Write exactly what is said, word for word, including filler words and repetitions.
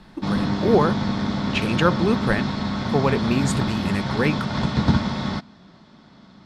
blueprint, or change our blueprint for what it means to be in a great